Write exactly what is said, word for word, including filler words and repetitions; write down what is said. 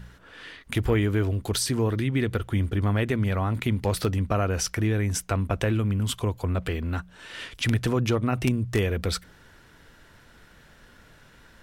Che poi avevo un corsivo orribile, per cui in prima media mi ero anche imposto ad imparare a scrivere in stampatello minuscolo con la penna. Ci mettevo giornate intere per scrivere.